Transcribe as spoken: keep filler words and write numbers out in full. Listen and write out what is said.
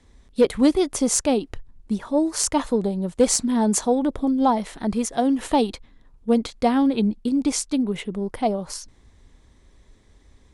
Yet with its escape, the whole scaffolding of this man's hold upon life and his own fate went down in indistinguishable chaos.